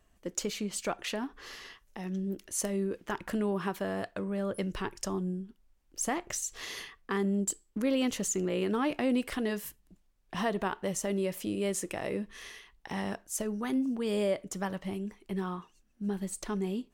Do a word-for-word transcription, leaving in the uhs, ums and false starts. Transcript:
the tissue structure. Um, so that can all have a, a real impact on sex. And really interestingly, and I only kind of heard about this only a few years ago, uh, so when we're developing in our mother's tummy,